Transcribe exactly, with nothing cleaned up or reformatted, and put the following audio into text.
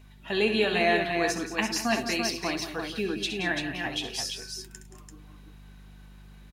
Heligoland was an excellent base point for huge herring catches.